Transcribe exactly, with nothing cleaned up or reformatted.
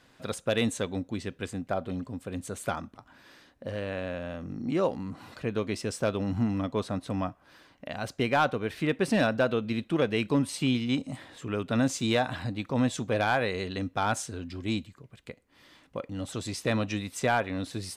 trasparenza con cui si è presentato in conferenza stampa. Eh, io credo che sia stata un, una cosa, insomma, eh, ha spiegato per filo e per segno, ha dato addirittura dei consigli sull'eutanasia di come superare l'impasse giuridico, perché poi il nostro sistema giudiziario, il nostro sistema